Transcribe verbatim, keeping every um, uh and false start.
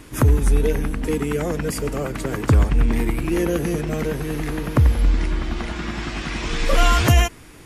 फूज रहे तेरी आन सदा, चाहे जान मेरी ये रहे ना रहे।